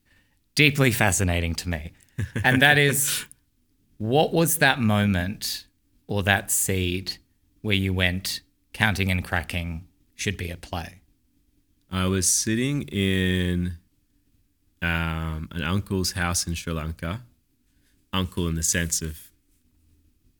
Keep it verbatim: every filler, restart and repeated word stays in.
deeply fascinating to me. And that is, what was that moment or that seed where you went, Counting and Cracking should be a play? I was sitting in um, an uncle's house in Sri Lanka. Uncle in the sense of